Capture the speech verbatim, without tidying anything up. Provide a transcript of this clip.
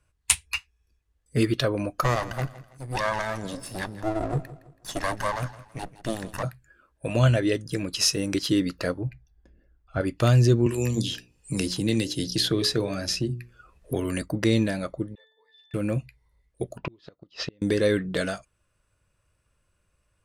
Ebitabo mukaaga ebya langi eya bbululu, kiragala ne ppinka. Omwana by'aggye mu kisenge ky'ebitabo abipanze bulungi ng'ekinene kye kisoose wansi, olwo ne kugenda nga kuddako ekitono okutuusa ku kisemberayo ddala.